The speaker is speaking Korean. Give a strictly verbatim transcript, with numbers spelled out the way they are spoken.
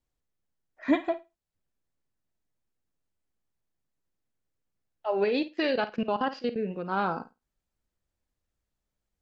아, 웨이트 같은 거 하시는구나.